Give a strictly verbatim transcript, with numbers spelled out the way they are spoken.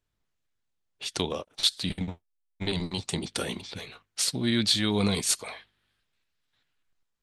人がちょっと夢見てみたいみたいな、そういう需要はないですかね。